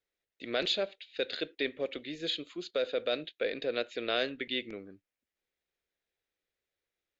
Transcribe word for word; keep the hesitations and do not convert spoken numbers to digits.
Die Mannschaft vertritt den portugiesischen Fußballverband bei internationalen Begegnungen.